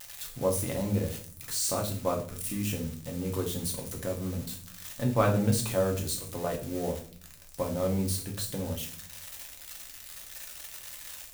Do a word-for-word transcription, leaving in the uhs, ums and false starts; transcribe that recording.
was the anger excited by the profusion and negligence of the government, and by the miscarriages of the late war, by no means extinguished.